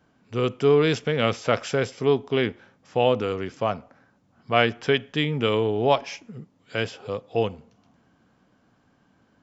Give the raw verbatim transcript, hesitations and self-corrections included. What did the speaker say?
the tourist made a successful claim for the refund by treating the watch as her own